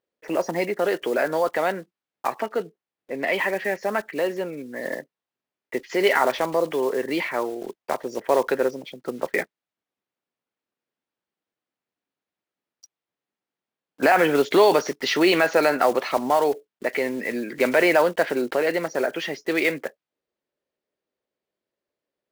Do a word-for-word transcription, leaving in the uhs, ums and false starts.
المفروض أصلًا هي دي طريقته، لإن هو كمان أعتقد إن أي حاجة فيها سمك لازم تتسلق علشان برضه الريحة وبتاعة الزفارة وكده لازم عشان تنضف يعني. لأ مش بتسلقه بس بتشويه مثلًا أو بتحمّره، لكن الجمبري لو أنت في الطريقة دي ما سلقتوش هيستوي إمتى؟